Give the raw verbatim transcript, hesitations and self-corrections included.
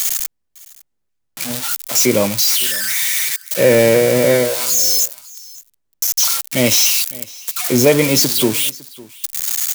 أصيل أمس. آه... ماشي. ازاي بنقيس الطول؟